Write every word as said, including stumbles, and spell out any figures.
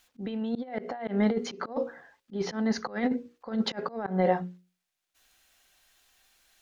Bi mila eta hemeretziko Gizonezkoen Kontxako Bandera.